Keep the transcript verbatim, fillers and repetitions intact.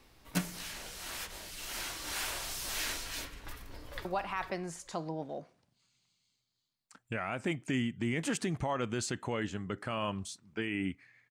What happens to Louisville? Yeah, I think the the interesting part of this equation becomes the